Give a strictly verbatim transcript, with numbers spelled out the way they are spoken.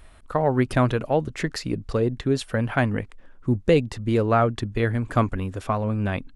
Karl recounted all the tricks he had played to his friend Heinrich, who begged to be allowed to bear him company the following night.